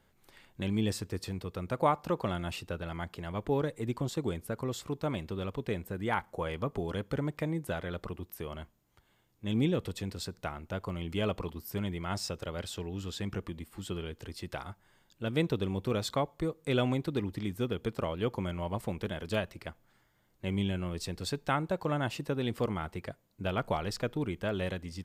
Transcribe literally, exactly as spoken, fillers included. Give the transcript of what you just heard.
Nel millesettecentottantaquattro con la nascita della macchina a vapore e di conseguenza con lo sfruttamento della potenza di acqua e vapore per meccanizzare la produzione. Nel milleottocentosettanta, con il via alla produzione di massa attraverso l'uso sempre più diffuso dell'elettricità, l'avvento del motore a scoppio e l'aumento dell'utilizzo del petrolio come nuova fonte energetica. Nel millenovecentosettanta con la nascita dell'informatica, dalla quale è scaturita l'era digitale.